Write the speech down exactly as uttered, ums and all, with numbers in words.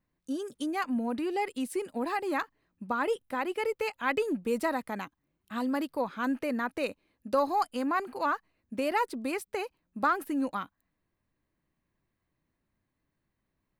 ᱤᱧ ᱤᱧᱟᱹᱜ ᱢᱚᱰᱤᱭᱩᱞᱟᱨ ᱤᱥᱤᱱ ᱚᱲᱟᱜ ᱨᱮᱭᱟᱜ ᱵᱟᱹᱲᱤᱡ ᱠᱟᱹᱨᱤᱜᱚᱨᱤᱛᱮ ᱟᱹᱰᱤᱧ ᱵᱮᱡᱟᱨ ᱟᱠᱟᱱᱟ ᱾ ᱟᱞᱢᱟᱨᱤ ᱠᱚ ᱦᱟᱱᱛᱮ ᱱᱟᱛᱮ ᱫᱚᱦᱚ ᱮᱢᱟᱱ ᱠᱚᱣᱟᱜ ᱫᱮᱨᱟᱡᱽ ᱵᱮᱥᱛᱮ ᱵᱟᱝ ᱥᱤᱧᱚᱜᱼᱟ ᱾